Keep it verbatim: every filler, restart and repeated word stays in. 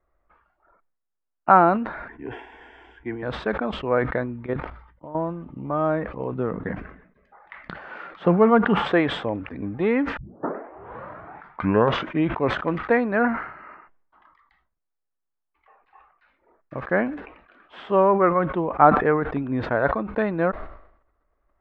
And just give me a second so I can get on my other. Okay, so we're going to say something. Div class equals container. Okay, so we're going to add everything inside a container.